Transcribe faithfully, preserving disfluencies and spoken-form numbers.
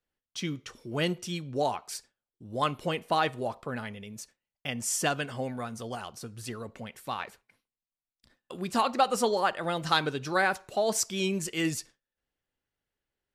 to twenty walks, one point five walk per nine innings, and seven home runs allowed, so zero point five. We talked about this a lot around time of the draft. Paul Skeens is